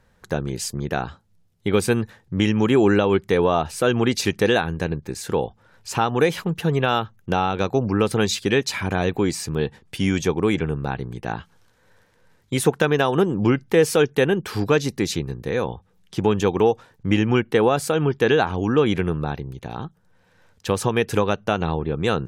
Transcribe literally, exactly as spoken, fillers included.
부담이 있습니다. 이것은 밀물이 올라올 때와 썰물이 질 때를 안다는 뜻으로 사물의 형편이나 나아가고 물러서는 시기를 잘 알고 있음을 비유적으로 이루는 말입니다. 이 속담에 나오는 물때 썰때는 두 가지 뜻이 있는데요. 기본적으로 밀물때와 썰물때를 아울러 이루는 말입니다. 저 섬에 들어갔다 나오려면